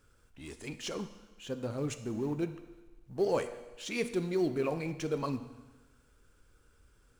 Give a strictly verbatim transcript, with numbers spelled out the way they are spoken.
"Do you think so?" said the host, bewildered. "Boy, see if the mule belonging to the monk—"